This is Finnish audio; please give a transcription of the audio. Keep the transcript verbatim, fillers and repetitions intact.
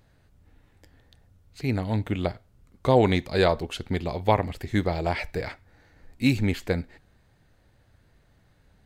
Siinä on kyllä kauniit ajatukset, millä on varmasti hyvä lähteä ihmisten